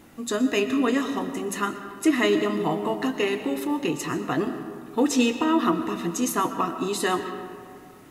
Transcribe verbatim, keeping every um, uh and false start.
準備通過一項政策，即係任何國家嘅高科技產品，好似包含百分之十或以上